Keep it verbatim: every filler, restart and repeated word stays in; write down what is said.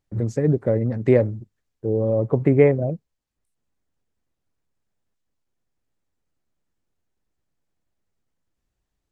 mình sẽ được ờ, nhận tiền từ công ty game đấy.